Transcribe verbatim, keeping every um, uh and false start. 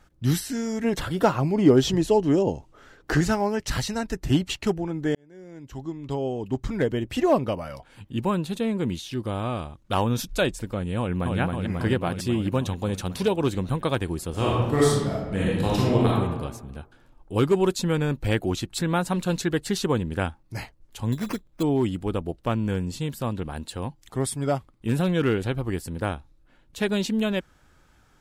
뉴스를 자기가 아무리 열심히 써도요. 그 상황을 자신한테 대입시켜보는 데는 조금 더 높은 레벨이 필요한가 봐요. 이번 최저임금 이슈가 나오는 숫자 있을 거 아니에요? 얼마냐? 얼마, 얼마, 그게 얼마, 마치 얼마, 이번 정권의 전투력으로 지금 평가가 되고 있어서 그렇습니다. 네, 더 주목받고 있는 것 같습니다. 월급으로 치면은 백오십칠만 삼천칠백칠십 원입니다. 네. 정규직도 이보다 못 받는 신입사원들 많죠? 그렇습니다. 인상률을 살펴보겠습니다. 최근 십 년에